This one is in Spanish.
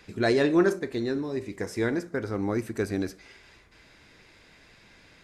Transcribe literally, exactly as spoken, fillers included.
Hay algunas pequeñas modificaciones, pero son modificaciones